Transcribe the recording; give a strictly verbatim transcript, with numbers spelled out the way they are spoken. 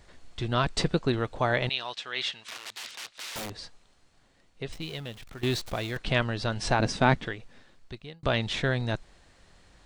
do not typically require any alteration for use. If the image produced by your camera is unsatisfactory, begin by ensuring that